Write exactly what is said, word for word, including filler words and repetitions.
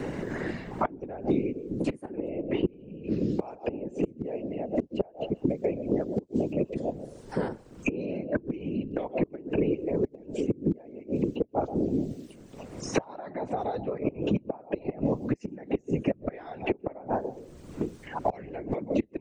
अंजना जी जिसने भी बातें सीबीआई ने अपनी चार्जशीट में कही है पूछने के लिए हाँ। एक भी डॉक्यूमेंट्री एविडेंस सीबीआई इनके पास सारा का सारा जो इनकी बातें हैं वो किसी न किसी के बयान के ऊपर आधारित और लगभग